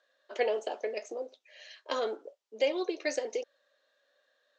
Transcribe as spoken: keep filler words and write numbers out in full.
pronounce that for next month. Um, they will be presenting